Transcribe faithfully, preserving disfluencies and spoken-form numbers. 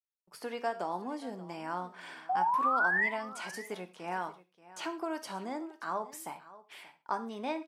목소리가 너무 좋네요. 앞으로 언니랑 자주 들을게요. 참고로 저는 아홉 살, 언니는